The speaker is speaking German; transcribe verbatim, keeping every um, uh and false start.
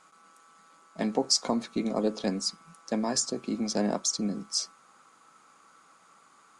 Ein Boxkampf gegen alle Trends: Der Meister gegen seine Abstinenz.